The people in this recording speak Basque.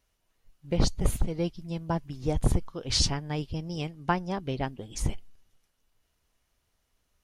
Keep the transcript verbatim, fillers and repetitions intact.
Beste zereginen bat bilatzeko esan nahi genien, baina beranduegi zen.